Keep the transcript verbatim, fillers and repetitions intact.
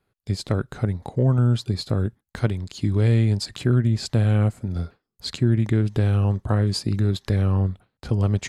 They start cutting corners. They start cutting Q A and security staff, and the security goes down, privacy goes down, telemetry